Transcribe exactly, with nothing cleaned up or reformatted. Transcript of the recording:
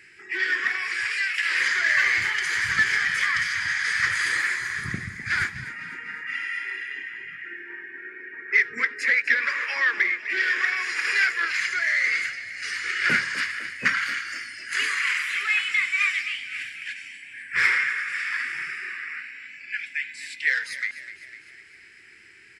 It would take an army. Heroes never fade. You have slain an enemy. Nothing scares me.